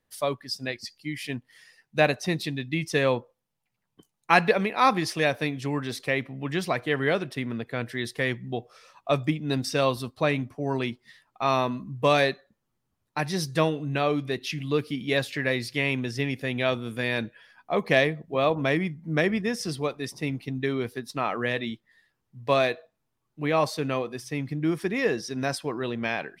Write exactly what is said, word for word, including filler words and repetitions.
focus and execution, that attention to detail. I, I mean, obviously, I think Georgia's capable, just like every other team in the country is capable of beating themselves, of playing poorly. Um, but I just don't know that you look at yesterday's game as anything other than, okay, well, maybe maybe this is what this team can do if it's not ready. But we also know what this team can do if it is, and that's what really matters.